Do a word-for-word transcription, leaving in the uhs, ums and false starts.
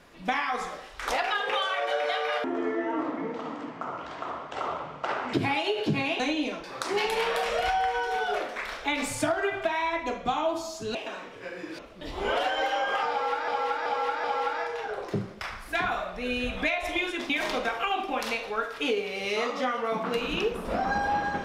Bowser. That's my partner. K K Slim. And certified the boss Slim. So, the best music here for the On Point Network is, drum roll please.